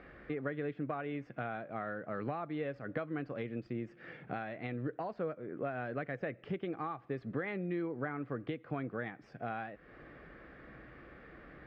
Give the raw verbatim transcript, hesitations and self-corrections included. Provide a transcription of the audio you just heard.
Regulation bodies, uh, our, our lobbyists, our governmental agencies, uh, and also, uh, like I said, kicking off this brand new round for Gitcoin grants. Uh,